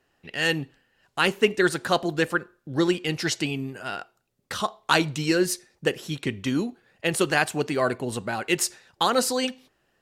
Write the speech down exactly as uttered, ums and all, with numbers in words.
And I think there's a couple different really interesting uh, co- ideas that he could do. And so that's what the article is about. It's honestly,